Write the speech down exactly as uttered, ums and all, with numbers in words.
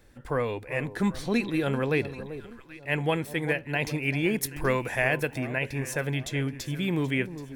probe and completely unrelated. And one thing that nineteen eighty-eight's probe had that the nineteen seventy-two T V movie of